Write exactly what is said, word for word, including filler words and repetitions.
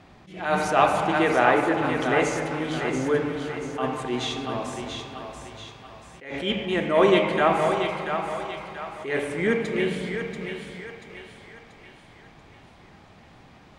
Auf saftige Weiden und lässt mich ruhen am frischen Wasser. Er gibt mir neue Kraft, er führt mich